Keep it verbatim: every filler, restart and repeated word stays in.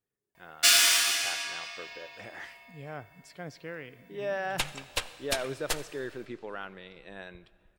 Uh, just passing out for a bit there. Yeah, it's kind of scary. Yeah. Yeah, it was definitely scary for the people around me. And